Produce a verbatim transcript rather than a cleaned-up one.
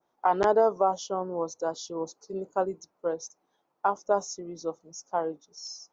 Another version was that she was clinically depressed after a series of miscarriages.